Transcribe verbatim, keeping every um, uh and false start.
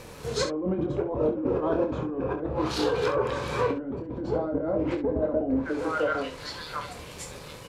So let me just walk through the process real quick. We're going to take this high out, take a couple, take a couple